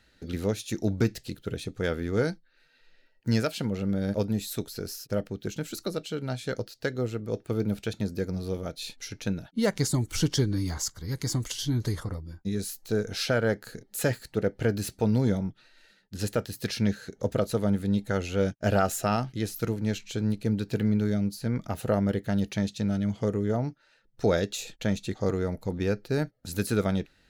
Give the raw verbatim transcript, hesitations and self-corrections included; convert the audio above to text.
dolegliwości, ubytki, które się pojawiły. Nie zawsze możemy odnieść sukces terapeutyczny. Wszystko zaczyna się od tego, żeby odpowiednio wcześnie zdiagnozować przyczynę. Jakie są przyczyny jaskry? Jakie są przyczyny tej choroby? Jest szereg cech, które predysponują. Ze statystycznych opracowań wynika, że rasa jest również czynnikiem determinującym. Afroamerykanie częściej na nią chorują. Płeć, częściej chorują kobiety. Zdecydowanie